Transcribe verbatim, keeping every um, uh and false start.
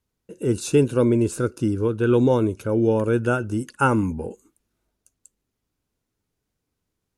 È il centro amministrativo dell'omonima woreda di Ambo.